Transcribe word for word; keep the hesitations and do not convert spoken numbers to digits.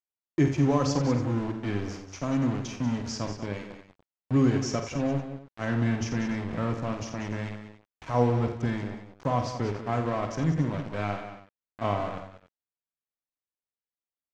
if you are someone who is trying to achieve something really exceptional, Ironman training, marathon training, powerlifting, CrossFit, high rocks, anything like that, uh,